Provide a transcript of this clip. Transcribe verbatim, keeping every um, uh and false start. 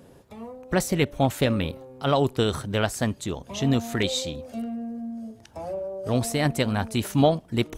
Placez les poings fermés à la hauteur de la ceinture, genoux fléchis. Lancez alternativement les poings.